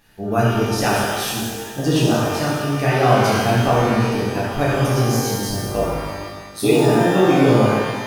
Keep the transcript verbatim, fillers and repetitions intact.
我晚点下手术，那就觉得好像应该要简单暴力一点，赶快让这件事情成功。所以很多都有